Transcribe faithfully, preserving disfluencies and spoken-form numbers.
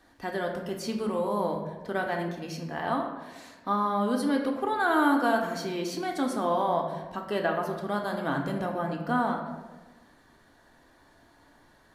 다들 어떻게 집으로 돌아가는 길이신가요? 어, 요즘에 또 코로나가 다시 심해져서 밖에 나가서 돌아다니면 안 된다고 하니까